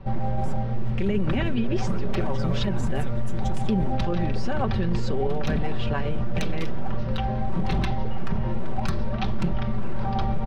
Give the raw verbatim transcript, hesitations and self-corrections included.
Ikke lenge, vi visste jo ikke hva som skjedde innenfor huset, at hun sov eller sleip eller...